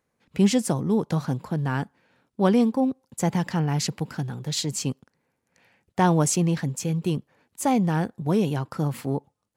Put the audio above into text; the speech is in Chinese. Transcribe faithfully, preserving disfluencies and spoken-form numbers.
平时走路都很困难，我练功在他看来是不可能的事情。但我心里很坚定，再难我也要克服。